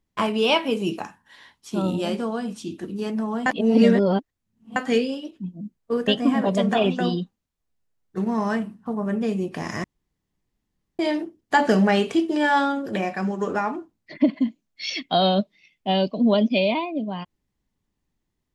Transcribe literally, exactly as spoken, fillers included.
ai vi ép hay gì cả, chỉ ấy Ừ. thôi, chỉ tự nhiên thôi. Như Ừ. ta thấy, Ừ. ừ ta Thì thấy hai không vợ có chồng vấn ta đề cũng đâu. gì. Đúng rồi, không có vấn đề gì cả. Thế ta tưởng mày thích ờ, đẻ cả một đội bóng. Ờ, ờ cũng muốn thế ấy, nhưng mà